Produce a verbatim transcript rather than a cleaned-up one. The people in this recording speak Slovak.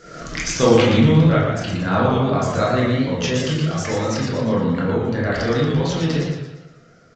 Stovky minút praktických návodov a stratégií od českých a slovenských odborníkov, vďaka ktorým posuniete